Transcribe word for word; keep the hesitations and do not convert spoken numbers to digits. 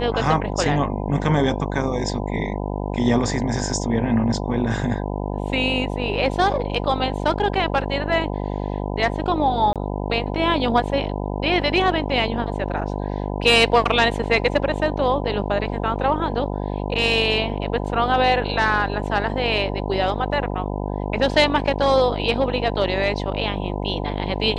educación Ajá, sí, preescolar. no, nunca me había tocado eso, que, que ya a los seis meses estuvieran en una escuela. Sí, sí, eso eh, comenzó creo que a partir de, de hace como veinte años, o hace de, de diez a veinte años hacia atrás, que por la necesidad que se presentó de los padres que estaban trabajando, eh, empezaron a ver la- las salas de, de cuidado materno. Eso se ve más que todo y es obligatorio, de hecho, en Argentina. En Argentina